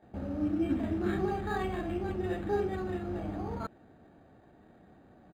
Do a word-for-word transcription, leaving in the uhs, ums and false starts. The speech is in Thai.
เหนื่อยมากเลยค่ะอยากให้มันเดินขึ้นเร็วๆแล้ว